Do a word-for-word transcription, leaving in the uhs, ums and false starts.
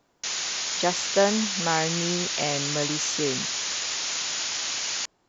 Justen Marnie and Millicent